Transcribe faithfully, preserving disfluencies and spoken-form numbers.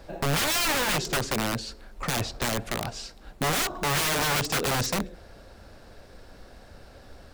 while we were still sinners, Christ died for us. Not while we were still innocent,